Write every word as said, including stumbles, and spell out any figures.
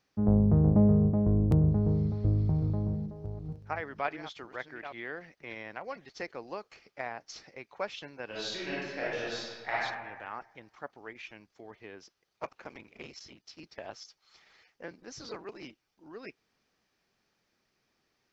Hi everybody, Mister Record here, and I wanted to take a look at a question that a student had just asked me about in preparation for his upcoming A C T test. And this is a really, really